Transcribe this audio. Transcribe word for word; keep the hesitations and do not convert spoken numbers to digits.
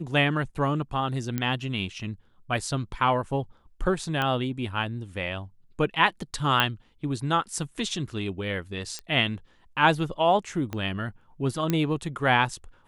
glamour thrown upon his imagination by some powerful personality behind the veil. But at the time, he was not sufficiently aware of this, and, as with all true glamour, was unable to grasp